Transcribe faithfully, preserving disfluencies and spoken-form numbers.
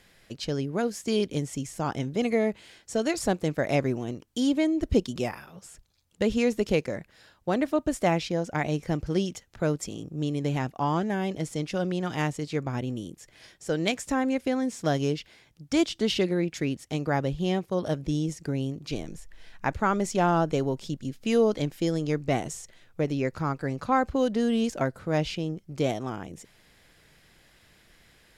chili roasted and sea salt and vinegar. So there's something for everyone, even the picky gals. But here's the kicker. Wonderful pistachios are a complete protein, meaning they have all nine essential amino acids your body needs. So next time you're feeling sluggish, ditch the sugary treats and grab a handful of these green gems. I promise y'all they will keep you fueled and feeling your best, whether you're conquering carpool duties or crushing deadlines.